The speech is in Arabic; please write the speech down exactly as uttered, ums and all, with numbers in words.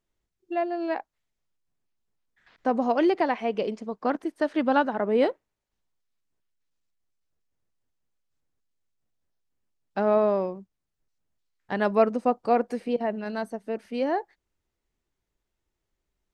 لا لا لا. طب هقولك على حاجة، انت فكرتي تسافري بلد عربية؟ اه، انا برضو فكرت فيها ان انا اسافر فيها.